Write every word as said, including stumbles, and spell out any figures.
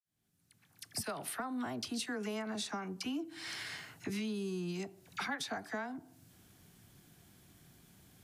So from my teacher, Liana Shanti, the heart chakra